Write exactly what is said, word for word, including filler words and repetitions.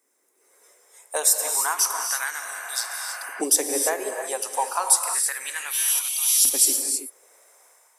Els tribunals comptaran amb un secretari i els vocals que determina la convocatòria específica.